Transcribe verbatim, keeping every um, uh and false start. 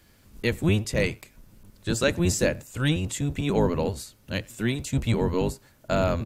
if we take, just like we said, three two p orbitals, right? Three two p orbitals, um,